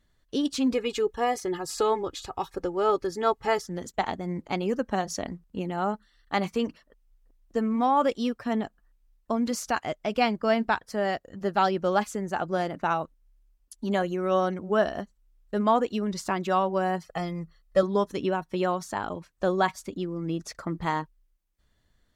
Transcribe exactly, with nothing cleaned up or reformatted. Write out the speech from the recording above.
Each individual person has so much to offer the world. There's no person that's better than any other person, you know? And I think the more that you can understand, again, going back to the valuable lessons that I've learned about, you know, your own worth, the more that you understand your worth and the love that you have for yourself, the less that you will need to compare.